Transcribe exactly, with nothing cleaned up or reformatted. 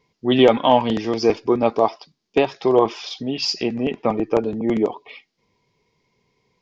William Henry Joseph Bonaparte Bertholoff Smith est né dans l'État de New York.